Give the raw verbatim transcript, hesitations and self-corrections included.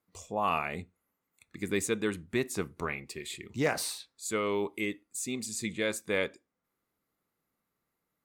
ply because they said there's bits of brain tissue. Yes. So it seems to suggest that